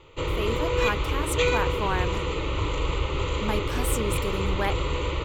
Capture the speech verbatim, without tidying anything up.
favorite podcast platform. My pussy's getting wet